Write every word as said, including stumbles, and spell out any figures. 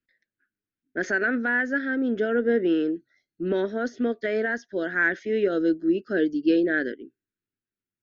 مثلا وضع همینجا رو ببین، ماهاست ما غیر از پرحرفی و یاوه‌گویی کار دیگه ای نداریم.